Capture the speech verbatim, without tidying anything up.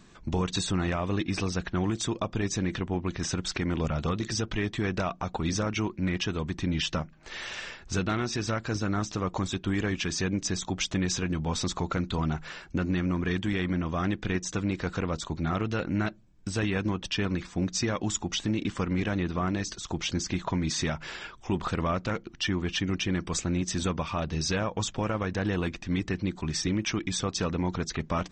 Borci su najavili izlazak na ulicu, a predsjednik Republike Srpske Milorad Dodik zaprijetio je da, ako izađu, neće dobiti ništa. Za danas je zakazan nastavak konstituirajuće sjednice Skupštine Srednjobosanskog kantona. Na dnevnom redu je imenovanje predstavnika hrvatskog naroda na za jednu od čelnih funkcija u Skupštini i formiranje dvanaest skupštinskih komisija. Klub Hrvata, čiju većinu čine poslanici iz oba ha de zea, osporava i dalje legitimitet Nikoli Simiću i Socijaldemokratske partije